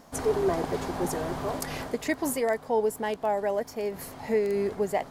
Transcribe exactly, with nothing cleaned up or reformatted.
Who made the triple zero call? The triple zero call was made by a relative who was at